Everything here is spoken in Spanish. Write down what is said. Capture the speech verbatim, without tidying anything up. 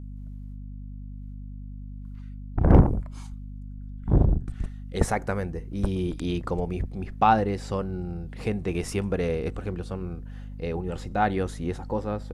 Exactamente. Y, y como mis, mis padres son gente que siempre, por ejemplo, son eh, universitarios y esas cosas,